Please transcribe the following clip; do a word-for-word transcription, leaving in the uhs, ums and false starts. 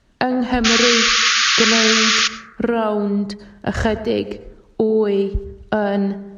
Yng Nghymru, gwneud rownd ychydig wy yn